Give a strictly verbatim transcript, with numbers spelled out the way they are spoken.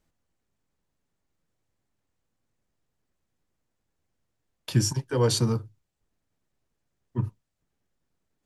Kesinlikle başladı. Hı.